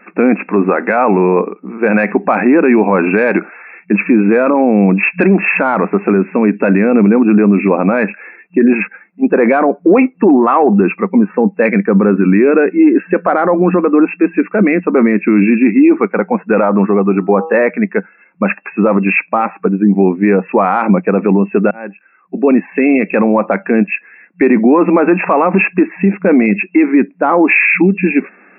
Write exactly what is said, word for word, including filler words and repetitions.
importante para o Zagallo, Werneck, o Parreira e o Rogério, eles fizeram, destrincharam essa seleção italiana. Eu me lembro de ler nos jornais que eles entregaram oito laudas para a comissão técnica brasileira e separaram alguns jogadores especificamente, obviamente o Gigi Riva, que era considerado um jogador de boa técnica, mas que precisava de espaço para desenvolver a sua arma, que era a velocidade, o Bonicenha, que era um atacante perigoso, mas eles falavam especificamente evitar os chutes de